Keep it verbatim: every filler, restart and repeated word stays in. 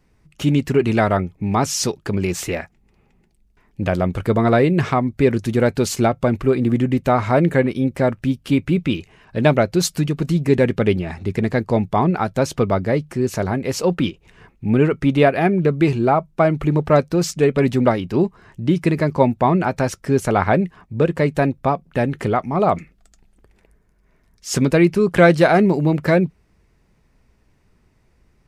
kini turut dilarang masuk ke Malaysia. Dalam perkembangan lain, hampir tujuh ratus lapan puluh individu ditahan kerana ingkar P K P P. enam ratus tujuh puluh tiga daripadanya dikenakan kompaun atas pelbagai kesalahan S O P. Menurut P D R M, lebih lapan puluh lima peratus daripada jumlah itu dikenakan kompaun atas kesalahan berkaitan pub dan kelab malam. Sementara itu, kerajaan mengumumkan